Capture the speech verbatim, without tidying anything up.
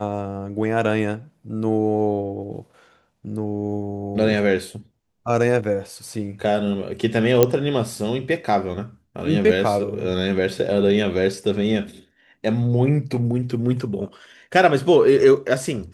a Gwen-Aranha no, no Aranhaverso. Aranha-Verso, sim. Caramba, que também é outra animação impecável, né? Aranhaverso, Impecável. Aranhaverso, Aranhaverso também é, é muito, muito, muito bom. Cara, mas pô, eu, eu- assim.